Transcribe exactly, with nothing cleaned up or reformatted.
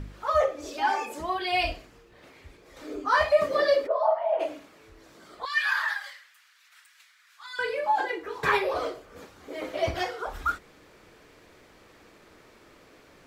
Oh, jeez. Stop rolling. I didn't want to go in. Oh, oh you want to go in.